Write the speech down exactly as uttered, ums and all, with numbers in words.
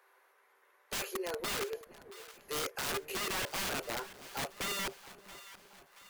Página web de Arquero Árabe, Apo